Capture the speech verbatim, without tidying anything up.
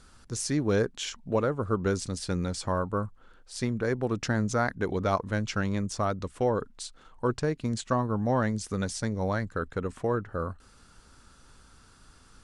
The Sea Witch, whatever her business in this harbor, seemed able to transact it without venturing inside the forts, or taking stronger moorings than a single anchor could afford her.